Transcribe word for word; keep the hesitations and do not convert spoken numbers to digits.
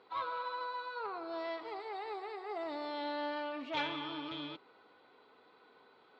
人